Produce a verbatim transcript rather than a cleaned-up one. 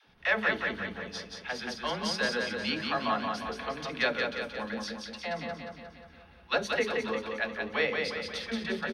Every frequency has its own set of unique harmonics that come together to form its timbre. Let's take a look at the waves of two different